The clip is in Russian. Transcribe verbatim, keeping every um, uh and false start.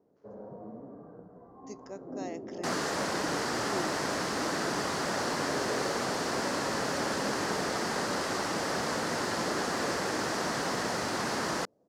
Ты какая красивая.